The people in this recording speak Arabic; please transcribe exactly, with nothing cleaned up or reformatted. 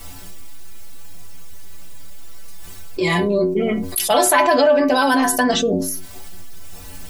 يعني خلاص ساعتها جرب انت بقى، وانا هستنى اشوف.